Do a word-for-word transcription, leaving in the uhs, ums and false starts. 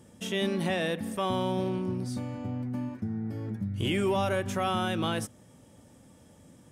headphones. You ought to try my